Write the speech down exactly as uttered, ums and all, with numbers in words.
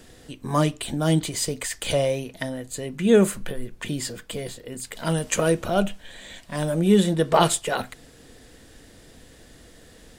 Mic ninety-six K, and it's a beautiful piece of kit. It's on a tripod, and I'm using the Boss Jock